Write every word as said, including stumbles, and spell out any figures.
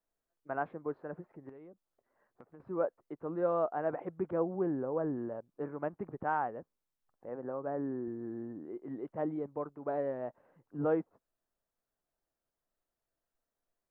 ما انا عشان بص انا في اسكندريه، ففي نفس الوقت ايطاليا انا بحب جو اللي هو ال- الرومانتك بتاعها ده، فاهم؟ اللي هو بقى ال- الايطاليان برضو بقى لايف.